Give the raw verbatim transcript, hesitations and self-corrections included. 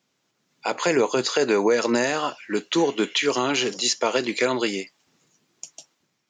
Après le retrait de Werner, le Tour de Thuringe disparaît du calendrier.